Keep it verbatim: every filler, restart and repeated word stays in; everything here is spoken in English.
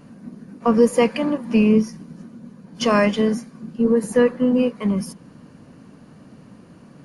Of the second of these charges he was certainly innocent.